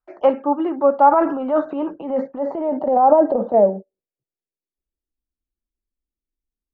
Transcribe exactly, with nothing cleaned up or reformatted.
El públic votava el millor film i després se li entregava el trofeu.